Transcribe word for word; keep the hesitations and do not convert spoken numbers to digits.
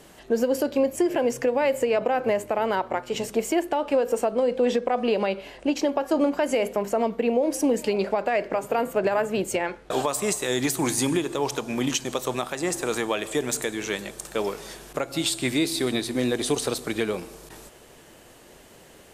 Но за высокими цифрами скрывается и обратная сторона. Практически все сталкиваются с одной и той же проблемой. Личным подсобным хозяйством в самом прямом смысле не хватает пространства для развития. У вас есть ресурс земли для того, чтобы мы личное подсобное хозяйство развивали, фермерское движение таковое? Практически весь сегодня земельный ресурс распределен.